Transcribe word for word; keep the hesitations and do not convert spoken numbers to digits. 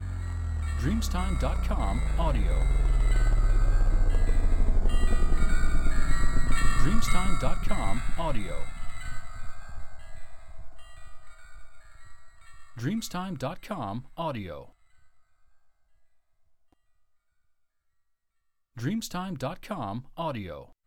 Dreamstime dot com audio. Dreamstime dot com audio. Dreamstime dot com audio. Dreamstime dot com audio.